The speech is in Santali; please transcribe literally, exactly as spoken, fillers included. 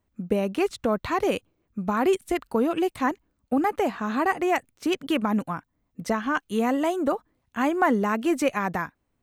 ᱵᱮᱹᱜᱮᱡᱽ ᱴᱚᱴᱷᱟ ᱨᱮ ᱵᱟᱹᱲᱤᱡ ᱥᱮᱫ ᱠᱚᱭᱚᱜ ᱞᱮᱠᱷᱟᱱ, ᱚᱱᱟᱛᱮ ᱦᱟᱦᱟᱲᱟᱜ ᱨᱮᱭᱟᱜ ᱪᱮᱫ ᱜᱮ ᱵᱟᱹᱱᱩᱜᱼᱟ ᱡᱟᱦᱟᱸ ᱮᱭᱟᱨᱞᱟᱭᱤᱱ ᱫᱚ ᱟᱭᱢᱟ ᱞᱟᱜᱮᱡᱽᱼᱮ ᱟᱫᱼᱟ ᱾